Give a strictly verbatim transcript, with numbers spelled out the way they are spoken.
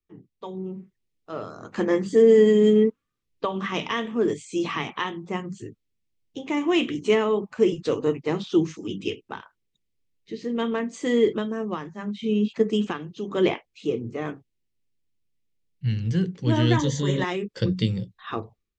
东呃，可能是东海岸或者西海岸这样子，应该会比较可以走的比较舒服一点吧。就是慢慢吃，慢慢晚上去一个地方住个两天这样。嗯，这我觉得这要绕回是来，我肯定的。好，